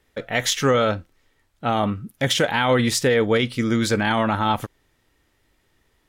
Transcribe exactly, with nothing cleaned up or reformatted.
extra um, extra hour you stay awake, you lose an hour and a half.